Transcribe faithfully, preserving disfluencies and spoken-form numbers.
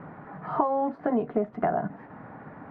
Hold the nucleus together.